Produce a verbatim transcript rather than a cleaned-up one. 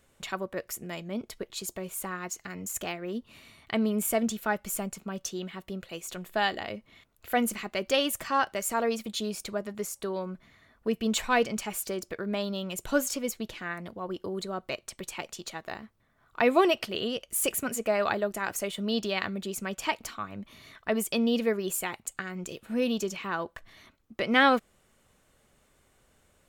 travel books at the moment, which is both sad and scary, and means seventy-five percent of my team have been placed on furlough. Friends have had their days cut, their salaries reduced to weather the storm. We've been tried and tested, but remaining as positive as we can while we all do our bit to protect each other. Ironically, six months ago I logged out of social media and reduced my tech time. I was in need of a reset and it really did help. But now